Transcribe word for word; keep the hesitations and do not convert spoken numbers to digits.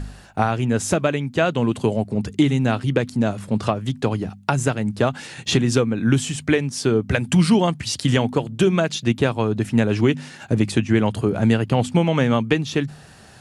À Aryna Sabalenka, dans l'autre rencontre, Elena Rybakina affrontera Victoria Azarenka. Chez les hommes, le suspense plane toujours, hein, puisqu'il y a encore deux matchs d'écart de finale à jouer, avec ce duel entre Américains en ce moment même, hein, Ben Shelton